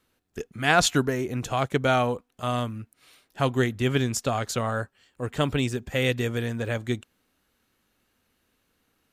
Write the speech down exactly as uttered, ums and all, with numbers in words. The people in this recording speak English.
masturbate and talk about um, how great dividend stocks are, or companies that pay a dividend that have good.